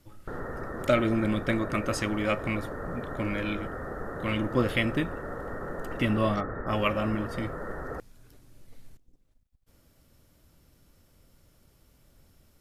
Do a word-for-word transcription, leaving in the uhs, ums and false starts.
tal vez donde no tengo tanta seguridad con, los, con, el, con el grupo de gente, tiendo a, a guardármelo, sí.